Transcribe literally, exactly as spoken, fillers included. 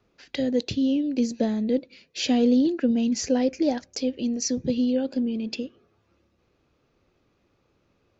After the team disbanded, Shailene remained slightly active in the superhero community.